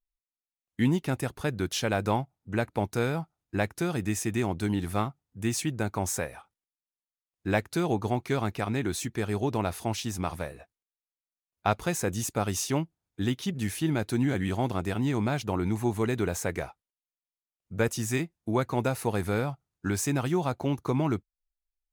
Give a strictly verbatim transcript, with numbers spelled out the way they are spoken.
Unique interprète de T'Challa dans Black Panther, l'acteur est décédé en deux mille vingt, des suites d'un cancer. L'acteur au grand cœur incarnait le super-héros dans la franchise Marvel. Après sa disparition, l'équipe du film a tenu à lui rendre un dernier hommage dans le nouveau volet de la saga. Baptisé Wakanda Forever, le scénario raconte comment le